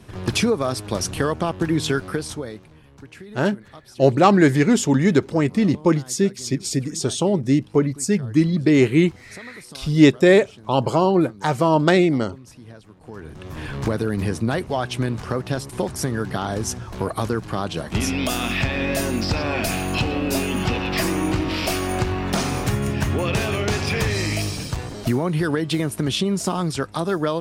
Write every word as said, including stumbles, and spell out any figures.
The two of us plus Carol Pop producer Chris Swake retreated hein? to an upstairs... On blâme le virus au lieu de pointer les politiques. C'est, c'est, ce sont des politiques délibérées qui étaient en branle avant même. Whether in his Night Watchman, Protest Folk Singer Guys, or other projects. In my hands I hold the proof. Whatever it takes. You won't hear Rage Against the Machine songs or other relevant